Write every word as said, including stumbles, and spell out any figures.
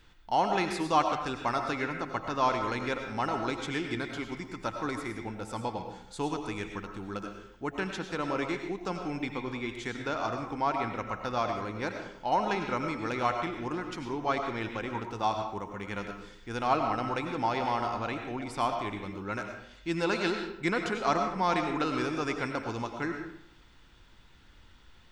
Online சூதாட்டத்தில் பணத்தை இழந்த பட்டதாரி இளைஞர் மன உளைச்சலில் கிணற்றில் குதித்து தற்கொலை செய்து கொண்ட சம்பவம் சோகத்தை ஏற்படுத்தியுள்ளது. ஒட்டன்சத்திரம் அருகே கூத்தம்பூண்டி பகுதியைச் சேர்ந்த அருண்குமார் என்ற பட்டதாரி இளைஞர் ஆன்லைன் ரம்மி விளையாட்டில் ஒரு லட்சம் ரூபாய்க்கு மேல் பறிகொடுத்ததாக கூறப்படுகிறது. இதனால் மனமுடைந்து மாயமான அவரை போலீசார் தேடி வந்துள்ளனர். இந்நிலையில் கிணற்றில் அருண்குமாரின் உடல் மிதந்ததை கண்ட பொதுமக்கள்